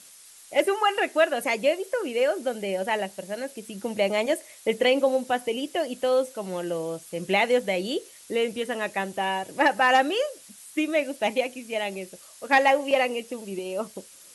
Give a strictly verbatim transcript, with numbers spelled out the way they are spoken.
Es un buen recuerdo, o sea, yo he visto videos donde, o sea, las personas que sí cumplen años les traen como un pastelito y todos como los empleados de allí le empiezan a cantar. Pa- Para mí sí me gustaría que hicieran eso. Ojalá hubieran hecho un video.